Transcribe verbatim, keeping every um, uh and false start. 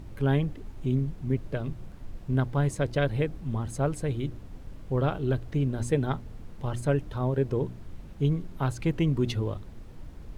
ᱠᱞᱟᱭᱮᱱᱴ, ᱤᱧ ᱢᱤᱫᱴᱟᱝ ᱱᱟᱯᱟᱭ ᱥᱟᱪᱟᱨᱦᱮᱫ ᱢᱟᱨᱥᱟᱞ ᱥᱟᱹᱦᱤᱡ ᱚᱲᱟᱜ ᱞᱟᱹᱠᱛᱤ ᱱᱟᱥᱮᱱᱟᱜ ᱯᱟᱨᱥᱟᱞ ᱴᱷᱟᱶ ᱨᱮᱫᱚ ᱤᱧ ᱟᱥᱠᱮᱛ ᱤᱧ ᱵᱩᱡᱷᱟᱹᱣᱟ ᱾